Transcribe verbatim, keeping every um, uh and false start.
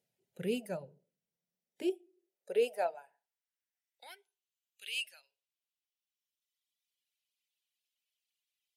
Прыгал. Ты прыгала. Он прыгал.